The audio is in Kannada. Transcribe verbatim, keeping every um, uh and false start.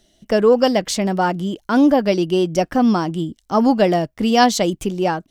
ರೋಗಲಕ್ಷಣವಾಗಿ ಅಂಗಗಳಿಗೆ ಜಖಮ್ಮಾಗಿ ಅವುಗಳ ಕ್ರಿಯಾಶೈಥಿಲ್ಯ